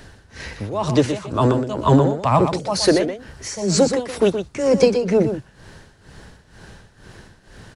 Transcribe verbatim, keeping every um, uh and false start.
Voire de faire en même temps, en moment, par exemple, trois semaines, sans aucun fruit, que des légumes.